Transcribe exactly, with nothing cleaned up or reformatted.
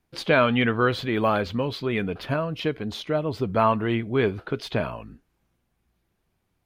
Kutztown University lies mostly in the township and straddles the boundary with Kutztown.